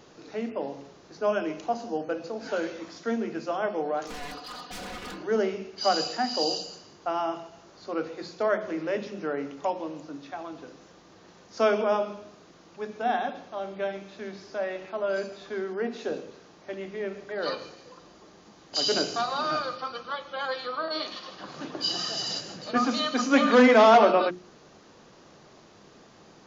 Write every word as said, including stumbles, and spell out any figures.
people is not only possible, but it's also extremely desirable right now to really try to tackle uh, sort of historically legendary problems and challenges. So um, with that, I'm going to say hello to Richard. Can you hear, hear us? My goodness. Hello from the Great Barrier Reef. this is, this is a green island on the